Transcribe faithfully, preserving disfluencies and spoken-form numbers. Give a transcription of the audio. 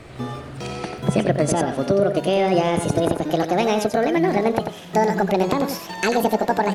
Siempre pensaba, el futuro que queda, ya si estoy, pues que lo que venga es su problema, no, realmente todos nos complementamos. Alguien se preocupó por la